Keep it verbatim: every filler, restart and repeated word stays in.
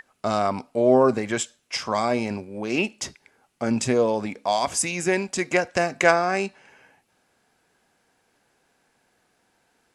um, or they just try and wait until the off season to get that guy.